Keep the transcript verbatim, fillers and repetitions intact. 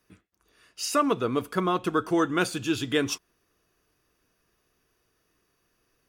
Some of them have come out to record messages against